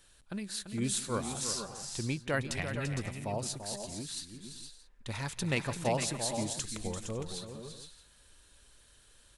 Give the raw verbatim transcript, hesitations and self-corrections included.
An excuse for us to meet D'Artagnan with a false excuse? To have to make a false excuse to Porthos?